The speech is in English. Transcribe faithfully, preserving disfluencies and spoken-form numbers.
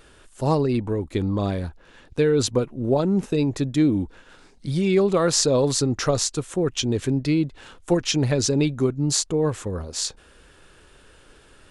"Folly," broke in Maia. "There is but one thing to do. Yield ourselves and trust to fortune, if indeed fortune has any good in store for us."